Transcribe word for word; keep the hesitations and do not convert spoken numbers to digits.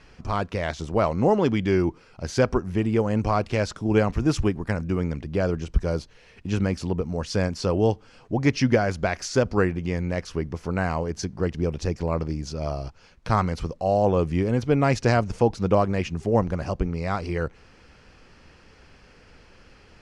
podcast as well. Normally we do a separate video and podcast cool down. For this week, we're kind of doing them together just because it just makes a little bit more sense. So we'll we'll get you guys back separated again next week. But for now, it's great to be able to take a lot of these uh, comments with all of you. And it's been nice to have the folks in the Dog Nation Forum kind of helping me out here.